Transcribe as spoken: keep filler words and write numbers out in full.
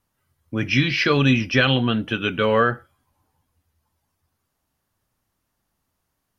Would you show these gentlemen to the door?